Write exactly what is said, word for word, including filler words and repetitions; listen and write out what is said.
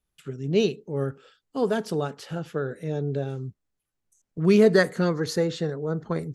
really neat, or, oh, that's a lot tougher. And um, we had that conversation at one point in